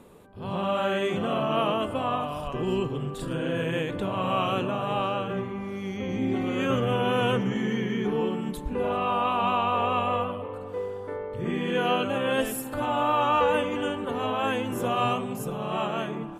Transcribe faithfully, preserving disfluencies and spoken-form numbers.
Einer wacht und trägt allein ihre Mühe und Plag. Der lässt keinen einsam sein,